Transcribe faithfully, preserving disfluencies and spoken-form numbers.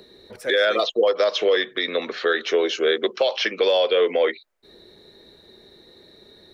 Yeah, that's why that's why he'd be number three choice, really. But Poch and Gallardo are my